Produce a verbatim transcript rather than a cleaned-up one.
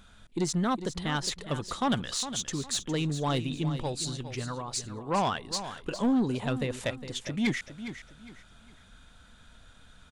It is not the task of economists to explain why the impulses of generosity arise, but only how they affect distribution.